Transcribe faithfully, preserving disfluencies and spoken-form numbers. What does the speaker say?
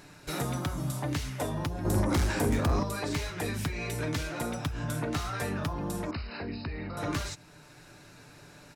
You always get me feeling better, and I know you stay by my side.